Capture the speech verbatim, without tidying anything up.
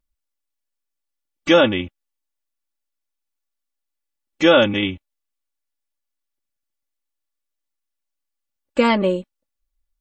Gurney, Gurney, Gurney.